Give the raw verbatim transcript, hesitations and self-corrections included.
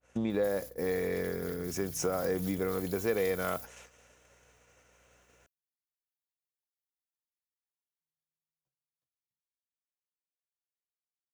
simile e senza e vivere una vita serena.